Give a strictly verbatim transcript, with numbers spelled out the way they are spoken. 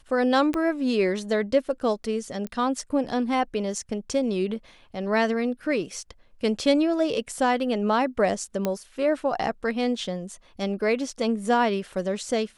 For a number of years, their difficulties and consequent unhappiness continued and rather increased, continually exciting in my breast the most fearful apprehensions and greatest anxiety for their safety.